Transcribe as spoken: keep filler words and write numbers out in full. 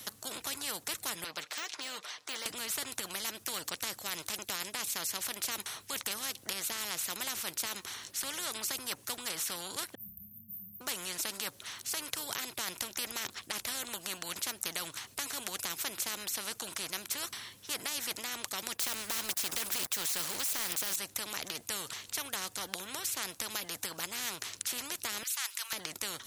Cũng có nhiều kết quả nổi bật khác như tỷ lệ người dân từ mười lăm tuổi có tài khoản thanh toán đạt sáu mươi sáu phần trăm, vượt kế hoạch đề ra là sáu mươi lăm phần trăm, số lượng doanh nghiệp công nghệ số ước bảy nghìn doanh nghiệp, doanh thu an toàn thông tin mạng đạt hơn một nghìn bốn trăm tỷ đồng, tăng hơn bốn mươi tám phần trăm so với cùng kỳ năm trước. Hiện nay Việt Nam có một trăm ba mươi chín đơn vị chủ sở hữu sàn giao dịch thương mại điện tử, trong đó có bốn mươi mốt sàn thương mại điện tử bán hàng, chín mươi tám sàn thương mại điện tử